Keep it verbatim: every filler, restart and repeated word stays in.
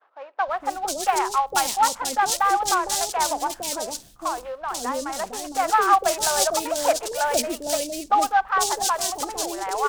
เฮ้ยแต่ว่าฉันว่าแกเอาไปเพราะฉันจำได้ว่าตอนนั้นแกบอกว่าขอยืมหน่อยได้ไหมแล้วทีนี้แกก็เอาไปเลยแล้วก็ไม่เห็นอีกเลยในตู้เสื้อผ้าฉันตอนนี้มันก็ไม่อยู่แล้วอะ